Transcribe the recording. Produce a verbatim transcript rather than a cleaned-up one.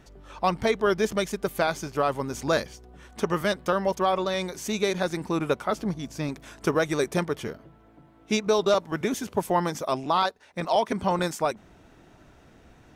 On paper, this makes it the fastest drive on this list. To prevent thermal throttling, Seagate has included a custom heatsink to regulate temperature. Heat buildup reduces performance a lot in all components like